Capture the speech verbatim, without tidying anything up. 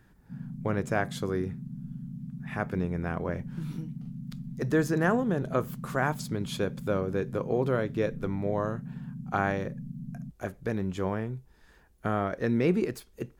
when it's actually happening in that way. Mm-hmm. There's an element of craftsmanship, though, that the older I get, the more I, I've been enjoying. Uh, and maybe it's it